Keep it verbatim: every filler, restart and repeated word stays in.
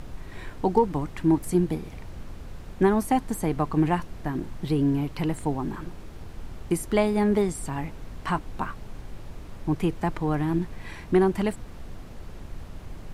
och går bort mot sin bil. När hon sätter sig bakom ratten ringer telefonen. Displayen visar pappa. Hon tittar på den medan telefonen